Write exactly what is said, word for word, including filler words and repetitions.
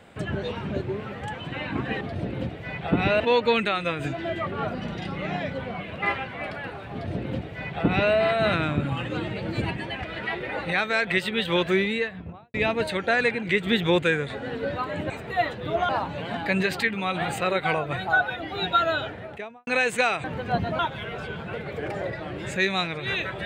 Poco ఉంటా ఉంది यहाँ पे यार घिचमिच बहुत हुई हुई है। यहाँ पे छोटा है लेकिन घिचमिच बहुत है। इधर कंजेस्टेड माल में सारा खड़ा हुआ है। क्या मांग रहा है इसका? सही मांग रहा है।